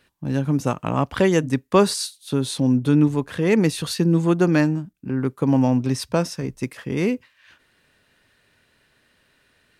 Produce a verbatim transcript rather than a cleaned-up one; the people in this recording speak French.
On va dire comme ça. Alors après, il y a des postes sont de nouveau créés, mais sur ces nouveaux domaines. Le commandant de l'espace a été créé.